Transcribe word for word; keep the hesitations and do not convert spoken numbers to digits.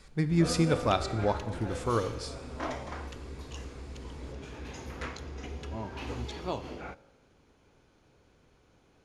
Maybe you've seen a Flaskin walking through the furrows. 어, 너무 차가워.